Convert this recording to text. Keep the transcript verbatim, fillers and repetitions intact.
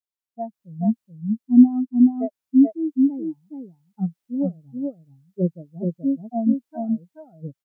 Dustin announced that Super Saiyan of Florida was arrested and charged with